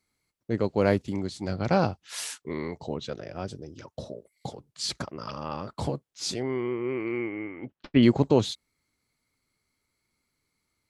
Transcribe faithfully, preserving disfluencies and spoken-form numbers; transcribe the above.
それがこうライティングしながら、うん、こうじゃない、ああじゃない、いや、こう、こっちかな、こっち、うーんっていうことをし